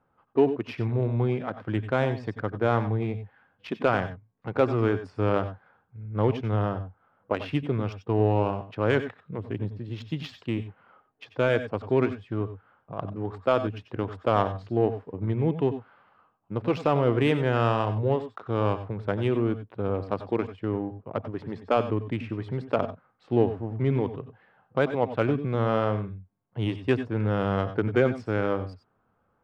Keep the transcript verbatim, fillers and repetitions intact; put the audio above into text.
то, почему мы отвлекаемся, когда мы читаем. Оказывается, научно посчитано, что человек, ну, среднестатистический, читает со скоростью от двухсот до четырёхсот слов в минуту, но в то же самое время мозг функционирует со скоростью от восьмисот до тысячи восьмисот слов в минуту. Поэтому абсолютно естественная тенденция